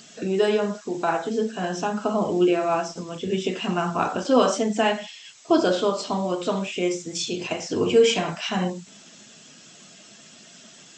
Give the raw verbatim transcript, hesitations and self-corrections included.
娱乐用途吧，就是可能上课很无聊啊什么就会去看漫画。可是我现在或者说从我中学时期开始，我就想看